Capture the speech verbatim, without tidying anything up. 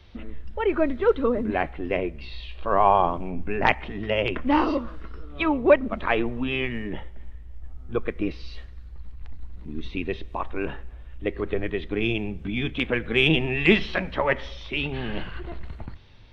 What are you going to do to him? Black legs, strong black legs. No, you wouldn't. But I will. Look at this. You see this bottle? Liquid in it is green, beautiful green. Listen to it sing.